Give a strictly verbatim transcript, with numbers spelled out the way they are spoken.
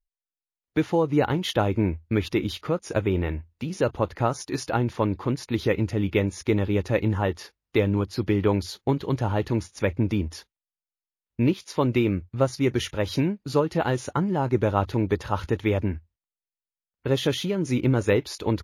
Bevor wir einsteigen, möchte ich kurz erwähnen, dieser Podcast ist ein von künstlicher Intelligenz generierter Inhalt, der nur zu Bildungs- und Unterhaltungszwecken dient. Nichts von dem, was wir besprechen, sollte als Anlageberatung betrachtet werden. Recherchieren Sie immer selbst und